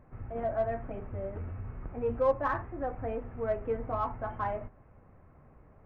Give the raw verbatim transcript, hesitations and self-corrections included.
and at other places, and you go back to the place where it gives off the highest